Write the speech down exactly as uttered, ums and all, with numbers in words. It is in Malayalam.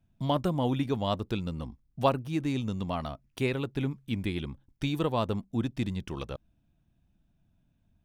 മതമൗലികവാദത്തിൽനിന്നും വർഗ്ഗീയതയിൽനിന്നുമാണ് കേരളത്തിലും ഇന്ത്യയിലും തീവ്രവാദം ഉരുത്തിരിഞ്ഞിട്ടുള്ളത്